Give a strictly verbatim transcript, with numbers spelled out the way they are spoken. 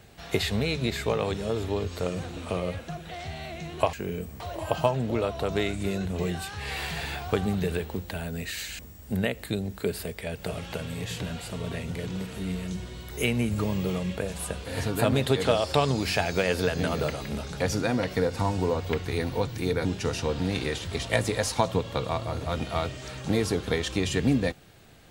És mégis valahogy az volt a, a, a, a hangulata végén, hogy, hogy mindezek után is nekünk össze kell tartani, és nem szabad engedni, hogy ilyen. Én így gondolom, persze. Szóval, mint hogyha a tanulsága ez lenne a darabnak. Ez az emelkedett hangulatot én ott érem csúcsosodni, és, és ez, ez hatott a, a, a, a nézőkre, és később minden.